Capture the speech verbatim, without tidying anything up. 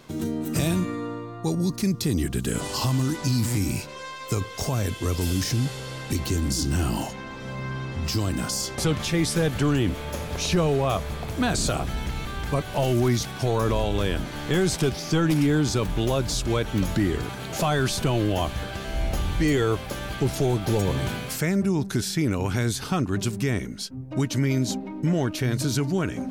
And what we'll continue to do. Hummer E V, the quiet revolution begins now. Join us. So chase that dream. Show up. Mess up. But always pour it all in. Here's to thirty years of blood, sweat, and beer. Firestone Walker. Beer before glory. FanDuel Casino has hundreds of games, which means more chances of winning.